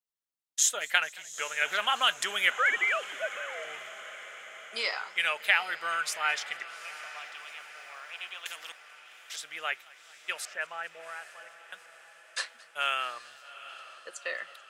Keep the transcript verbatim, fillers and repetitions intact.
Just like kind of keep building it up because I'm, I'm not doing it for anybody else. Yeah. You know, calorie burn slash conditioning. I'm not doing it for maybe like a little just to be like feel semi more athletic. Um, That's fair.